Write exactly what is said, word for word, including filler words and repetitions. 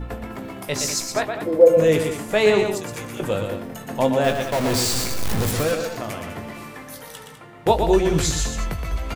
especially when they failed to deliver on their promise the first time. What will you